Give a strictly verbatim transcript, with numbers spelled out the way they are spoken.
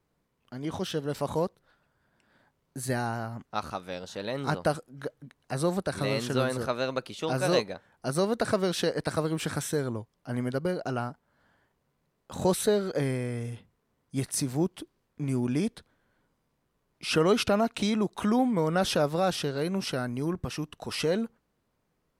אני חושב לפחות, זה ה... החבר של אנזו. הת... עזוב את החבר של אנזו. לאנזו אין חבר בקישור עזוב, כרגע. עזוב את, החבר ש... את החברים שחסר לו. אני מדבר על החוסר אה, יציבות ניהולית, שלא השתנה כאילו כלום מעונה שעברה, שראינו שהניהול פשוט כושל,